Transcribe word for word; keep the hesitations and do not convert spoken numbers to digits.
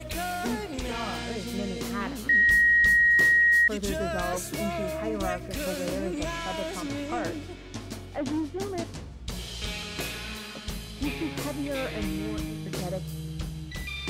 There's many atoms. Further dissolved into hierarchical layers of subatomic parts. As you zoom in, you see heavier and more energetic